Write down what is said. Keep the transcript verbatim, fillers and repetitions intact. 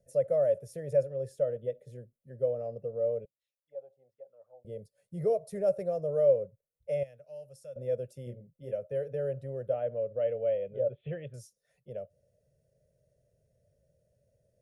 it's like, all right, the series hasn't really started yet because you're you're going onto the road and the other team's getting their home games. You go up two nothing on the road, and all of a sudden the other team, you know, they're they're in do or die mode right away, and yep. the, the series is, you know.